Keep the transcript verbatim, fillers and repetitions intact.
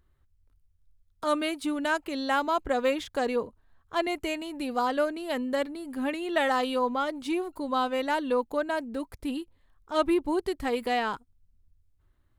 અમે જૂના કિલ્લામાં પ્રવેશ કર્યો અને તેની દિવાલોની અંદરની ઘણી લડાઈઓમાં જીવ ગુમાવેલા લોકોના દુઃખથી અભિભૂત થઈ ગયા.